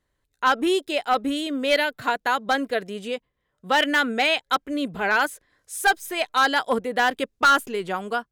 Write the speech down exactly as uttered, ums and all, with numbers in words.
ابھی کے ابھی میرا کھاتہ بند کر دیجیے ورنہ میں اپنی بھڑاس سب سے اعلی عہدیدار کے پاس لے جاؤں گا۔